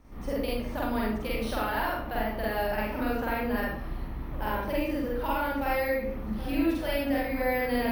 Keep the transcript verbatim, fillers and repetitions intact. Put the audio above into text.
to think someone's getting shot up, but uh, I come outside and the uh, place is caught on fire, huge flames everywhere, and then